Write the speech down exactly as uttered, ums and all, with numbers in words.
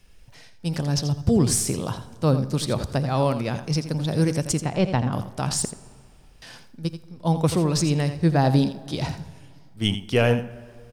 minkälaisella pulssilla toimitusjohtaja on, ja, ja sitten kun sä yrität sitä etänä ottaa se, onko sulla siinä hyvää vinkkiä? Vinkkiä en